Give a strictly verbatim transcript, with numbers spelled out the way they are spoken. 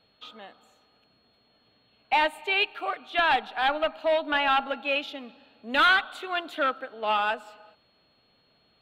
As state court judge, I will uphold my obligation not to interpret laws,